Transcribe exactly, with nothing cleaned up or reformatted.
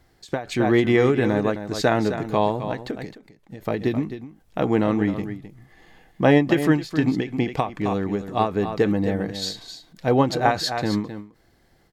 Dispatcher radioed, and I liked the sound of the call. I took it. If I didn't, I went on reading. My indifference didn't make me popular with Ovid de Maneris. I once asked him,